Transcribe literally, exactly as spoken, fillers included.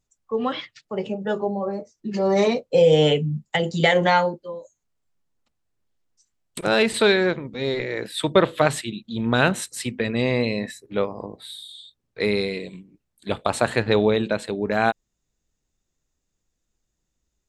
¿Cómo es, por ejemplo, cómo ves lo de eh, alquilar un auto? Ah, eso es eh, súper fácil y más si tenés los, eh, los pasajes de vuelta asegurados